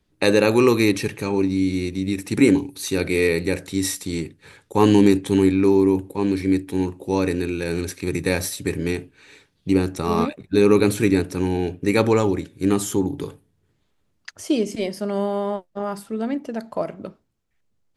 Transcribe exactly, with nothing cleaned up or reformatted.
Ed era quello che cercavo di, di dirti prima, ossia che gli artisti, quando mettono il loro, quando ci mettono il cuore nel, nel scrivere i testi, per me, diventa, Mhm. le loro canzoni diventano dei capolavori in assoluto. Sì, sì, sono assolutamente d'accordo.